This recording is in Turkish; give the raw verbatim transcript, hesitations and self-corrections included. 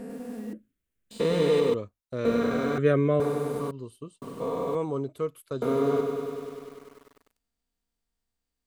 Doğru. Ee, Güvenme kablosuz ama monitör tutacak.